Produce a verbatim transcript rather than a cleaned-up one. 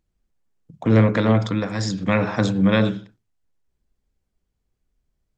كل ما أكلمك تقول لي حاسس بملل حاسس بملل.